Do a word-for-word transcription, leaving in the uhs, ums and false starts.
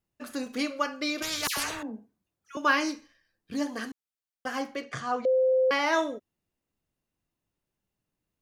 หนังสือพิมพ์วันนี้หรือยัง รู้ไหม เรื่องนั้น กลายเป็นข่าว แล้ว